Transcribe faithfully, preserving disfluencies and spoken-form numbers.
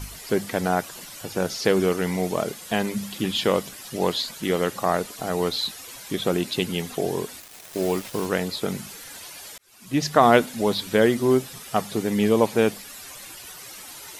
so it can act as a pseudo removal, and Killshot was the other card I was usually changing for all for Ransom. This card was very good up to the middle of the